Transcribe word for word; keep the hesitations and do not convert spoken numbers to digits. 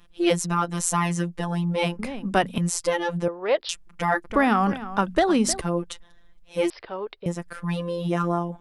He is about the size of Billy Mink, but instead of the rich dark brown of Billy's coat, his coat is a creamy yellow.